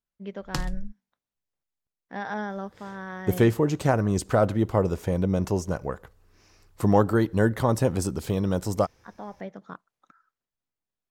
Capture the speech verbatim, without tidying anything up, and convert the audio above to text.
gitu kan. Heeh, lo-fi. The Faeforge Academy is proud to be a part of the Fandomentals Network. For more great nerd content, visit the fandomentals dot com. Atau apa itu, Kak?